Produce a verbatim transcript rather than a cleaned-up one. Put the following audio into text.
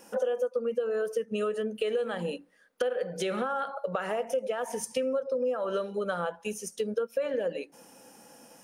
तुम्ही तर व्यवस्थित नियोजन केलं नाही तर जेव्हा बाहेरच्या ज्या सिस्टीमवर तुम्ही अवलंबून आहात ती सिस्टीम तर फेल झाली